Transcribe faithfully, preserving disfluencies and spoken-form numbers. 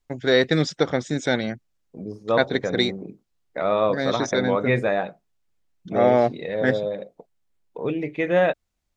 في دقيقتين وستة وخمسين ثانية. بالظبط هاتريك سريع. كان. اه ماشي، بصراحة كان اسأل انت. معجزة يعني. اه ماشي. ماشي. آه قول لي كده.